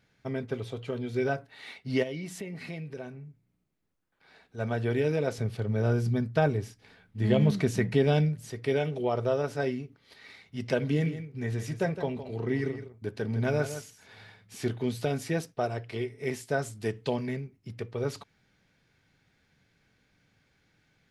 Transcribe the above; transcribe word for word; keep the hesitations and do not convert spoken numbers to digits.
los ocho años de edad. Y ahí se engendran la mayoría de las enfermedades mentales. Digamos que se Mm, quedan, se quedan guardadas ahí y también necesitan concurrir determinadas circunstancias para que éstas detonen y te puedas